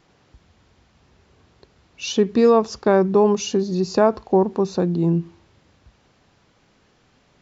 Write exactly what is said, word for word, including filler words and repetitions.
шипиловская дом шестьдесят корпус один